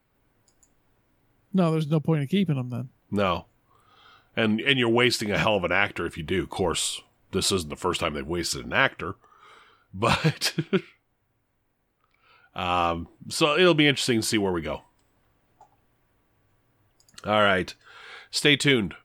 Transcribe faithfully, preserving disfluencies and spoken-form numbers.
No, there's no point in keeping him then. No. And and you're wasting a hell of an actor if you do. Of course, this isn't the first time they've wasted an actor. But um, so it'll be interesting to see where we go. All right. Stay tuned